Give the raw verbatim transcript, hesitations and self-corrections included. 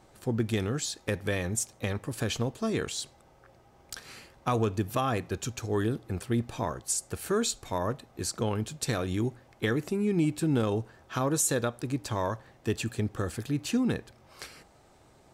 for beginners, advanced, and professional players. I will divide the tutorial in three parts. The first part is going to tell you everything you need to know how to set up the guitar that you can perfectly tune it.